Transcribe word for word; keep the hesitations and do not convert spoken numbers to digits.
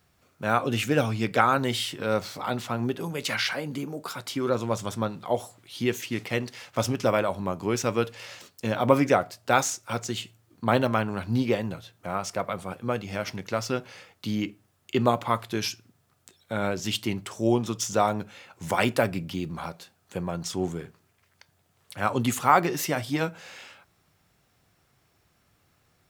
Ja, und ich will auch hier gar nicht äh, anfangen mit irgendwelcher Scheindemokratie oder sowas, was man auch hier viel kennt, was mittlerweile auch immer größer wird. Äh, aber wie gesagt, das hat sich meiner Meinung nach nie geändert. Ja, es gab einfach immer die herrschende Klasse, die immer praktisch äh, sich den Thron sozusagen weitergegeben hat, wenn man es so will. Ja, und die Frage ist ja hier,